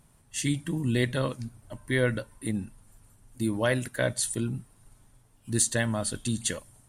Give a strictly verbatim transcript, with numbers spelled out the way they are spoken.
She too later appeared in the Wildcats film, this time as a teacher.